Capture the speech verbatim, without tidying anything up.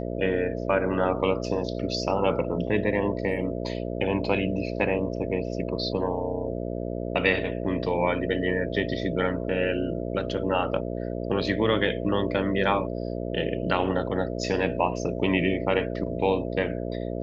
e fare una colazione più sana per vedere anche eventuali differenze che si possono avere appunto a livelli energetici durante l- la giornata. Sono sicuro che non cambierà eh, da una colazione e basta, quindi devi fare più volte